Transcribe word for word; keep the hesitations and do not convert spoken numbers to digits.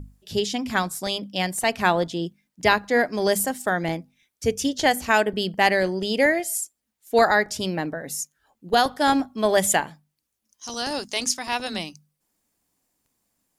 education, counseling, and psychology, Doctor Melissa Furman, to teach us how to be better leaders for our team members. Welcome, Melissa. Hello, thanks for having me.